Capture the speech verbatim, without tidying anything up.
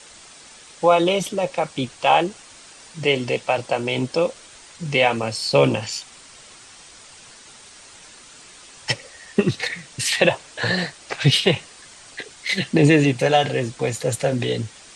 ¿Cuál es la capital del departamento de Amazonas? Espera, porque necesito las respuestas también.